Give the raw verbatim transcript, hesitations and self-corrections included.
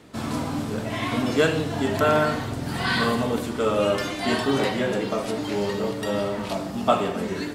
Kemudian kita menuju ke pintu hadiah dari Pak Suwono ke empat ya Pak.